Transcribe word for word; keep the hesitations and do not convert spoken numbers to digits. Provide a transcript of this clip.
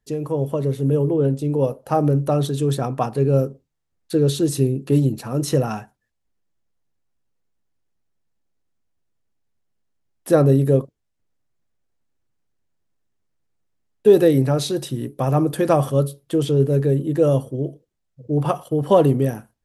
监控或者是没有路人经过，他们当时就想把这个这个事情给隐藏起来，这样的一个对的隐藏尸体，把他们推到河，就是那个一个湖湖泊湖泊里面。